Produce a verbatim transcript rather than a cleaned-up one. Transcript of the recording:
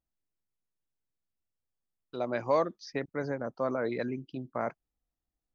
La mejor siempre será toda la vida Linkin Park.